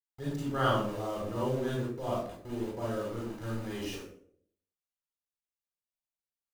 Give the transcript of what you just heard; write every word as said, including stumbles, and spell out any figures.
Minty Brown, uh, no men were thought to pull the fire of termination.